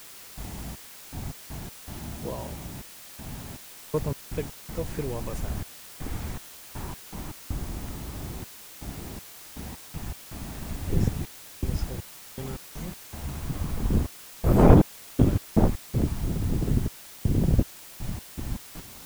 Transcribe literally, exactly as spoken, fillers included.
खत्म तक तो फिर वापस आया।